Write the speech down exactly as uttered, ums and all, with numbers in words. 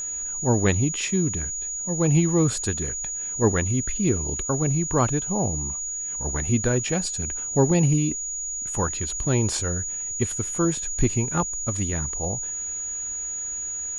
or when he chewed it, or when he roasted it, or when he peeled, or when he brought it home, or when he digested, or when he... For 'tis plain, sir, if the first picking up of the apple